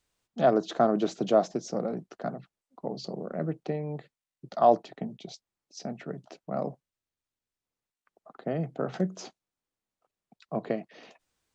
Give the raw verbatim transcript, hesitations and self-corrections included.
yeah, let's kind of just adjust it so that it kind of goes over everything. With Alt, you can just center it well. Okay, perfect. Okay,